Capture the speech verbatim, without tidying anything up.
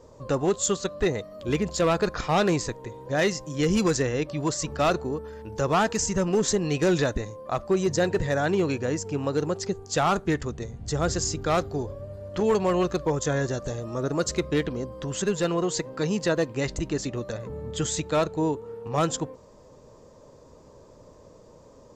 दबोच सोच सकते हैं लेकिन चबाकर खा नहीं सकते। गाइज यही वजह है कि वो शिकार को दबा के सीधा मुंह से निगल जाते हैं। आपको ये जानकर हैरानी होगी गाइज कि मगरमच्छ के चार पेट होते हैं जहाँ से शिकार को तोड़ मरोड़ कर पहुंचाया जाता है। मगरमच्छ के पेट में दूसरे जानवरों से कहीं ज्यादा गैस्ट्रिक एसिड होता है जो शिकार को मांस को